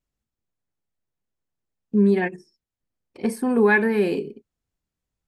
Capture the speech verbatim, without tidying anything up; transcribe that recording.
Mira, es es un lugar de,